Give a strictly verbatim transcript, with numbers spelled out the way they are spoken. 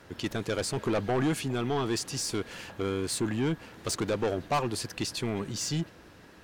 qui est intéressant que la banlieue finalement investisse euh, ce lieu, parce que d'abord on parle de cette question ici,